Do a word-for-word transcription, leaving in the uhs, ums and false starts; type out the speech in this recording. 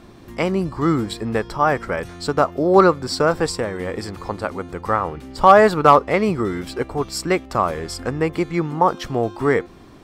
any grooves in their tyre tread so that all of the surface area is in contact with the ground. Tyres without any grooves are called slick tyres, and they give you much more grip.